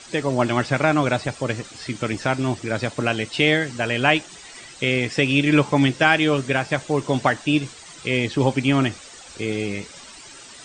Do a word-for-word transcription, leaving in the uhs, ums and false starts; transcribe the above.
Con Waldemar Serrano, gracias por sintonizarnos, gracias por darle share, darle like, eh, seguir los comentarios, gracias por compartir eh, sus opiniones. Eh,